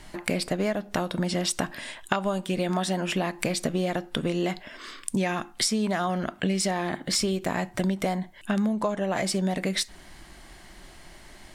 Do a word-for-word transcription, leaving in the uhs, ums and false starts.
lääkkeistä vierottautumisesta, avoin kirja masennuslääkkeistä vierottuville. Ja siinä on lisää siitä, että miten mun kohdalla esimerkiksi